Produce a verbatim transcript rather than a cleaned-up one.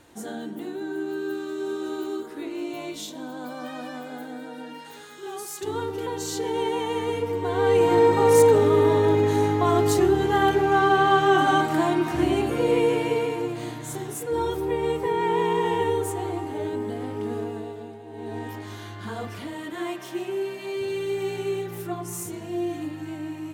It's a new creation. No storm can shake my inmost calm, while to that rock I'm clinging, since love prevails in heaven and earth. How can I keep from singing?